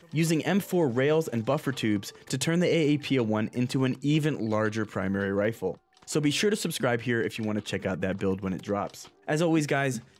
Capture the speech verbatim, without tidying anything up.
using M four rails and buffer tubes to turn the A A P L one into an even larger primary rifle. So be sure to subscribe here if you want to check out that build when it drops. As always guys,